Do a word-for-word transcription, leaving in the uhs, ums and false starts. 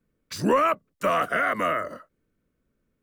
Drop the hammer!